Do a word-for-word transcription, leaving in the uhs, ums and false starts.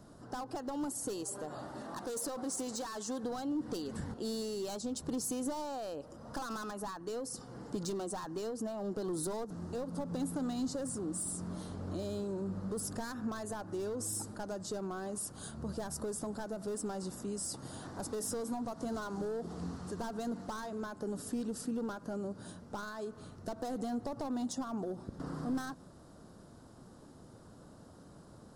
Tal quer dar uma cesta. A pessoa precisa de ajuda o ano inteiro. E a gente precisa é, clamar mais a Deus, pedir mais a Deus, né, um pelos outros. Eu só penso também em Jesus, em buscar mais a Deus, cada dia mais, porque as coisas estão cada vez mais difíceis. As pessoas não estão tendo amor. Você está vendo pai matando filho, filho matando pai. Está perdendo totalmente o amor. O Natal